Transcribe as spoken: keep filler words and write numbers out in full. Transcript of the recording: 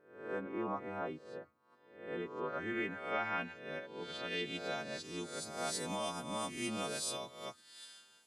ilman tehdä itse. Eli tuota, hyvin vähän, oikeastaan ei mitään, ja hiukkaset pääsee maahan, maan pinnalle saakka.